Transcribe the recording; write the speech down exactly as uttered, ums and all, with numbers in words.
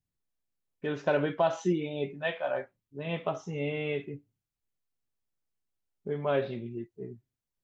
Aqueles caras bem pacientes, né, cara? Bem paciente. Eu imagino, gente.